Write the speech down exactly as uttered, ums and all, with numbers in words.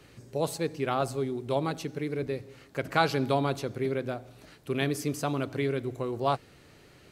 posveti razvoju domaće privrede. Kad kažem domaća privreda, tu ne mislim samo na privredu koju vlasništvo